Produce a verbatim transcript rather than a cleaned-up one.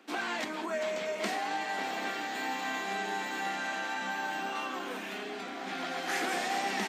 my way out.